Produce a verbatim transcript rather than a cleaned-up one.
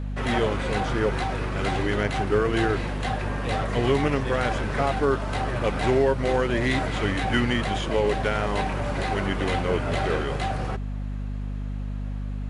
Steel and Sun Seal, and as we mentioned earlier, aluminum, brass, and copper absorb more of the heat, so you do need to slow it down when you're doing those materials.